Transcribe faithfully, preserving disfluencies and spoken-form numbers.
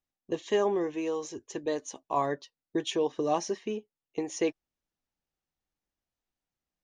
The film reveals Tibet's art, ritual philosophy, and sacred